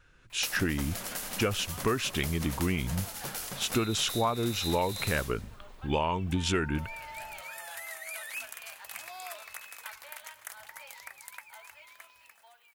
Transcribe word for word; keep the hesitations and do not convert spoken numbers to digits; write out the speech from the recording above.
tree, just bursting into green, stood a squatter's log cabin, long deserted.